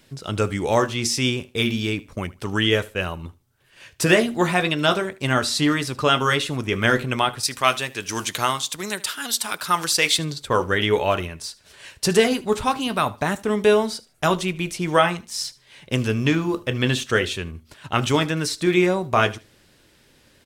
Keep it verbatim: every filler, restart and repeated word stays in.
on W R G C eighty-eight point three F M. Today, we're having another in our series of collaboration with the American Democracy Project at Georgia College to bring their Times Talk conversations to our radio audience. Today, we're talking about bathroom bills, L G B T rights, in the new administration. I'm joined in the studio by